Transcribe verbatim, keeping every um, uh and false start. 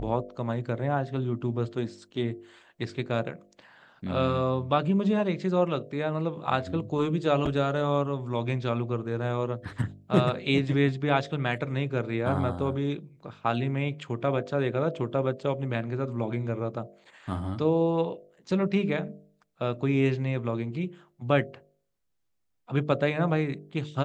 बहुत कमाई कर रहे हैं आजकल यूट्यूबर्स तो इसके इसके कारण। अ, हम्म। बाकी मुझे यार एक चीज और लगती है यार, मतलब आजकल हम्म। कोई भी चालू जा रहा है और व्लॉगिंग चालू कर दे रहा है, और एज वेज भी आजकल मैटर नहीं कर रही है यार। मैं तो हाँ अभी हाल ही में एक छोटा बच्चा देखा था, छोटा बच्चा अपनी बहन के साथ व्लॉगिंग कर रहा था। हाँ हाँ। तो चलो ठीक है, अ, कोई एज नहीं है व्लॉगिंग की, बट अभी पता ही है ना भाई कि